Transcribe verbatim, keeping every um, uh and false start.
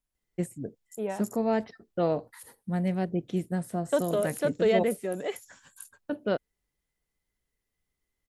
です。いや、そこはちょっと真似はできなさそうだけど、ちょっと嫌ですよね。ちょっと